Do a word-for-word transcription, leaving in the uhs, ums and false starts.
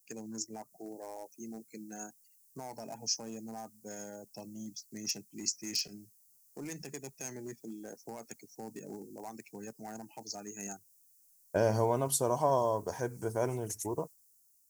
كده وننزل نلعب كورة، في ممكن نقعد على القهوة شوية نلعب ترنيب ستيشن بلاي ستيشن. قول لي انت كده بتعمل ايه في, في وقتك الفاضي، او لو عندك هوايات معينة محافظ عليها يعني. آه، هو انا بصراحه بحب فعلا الكوره.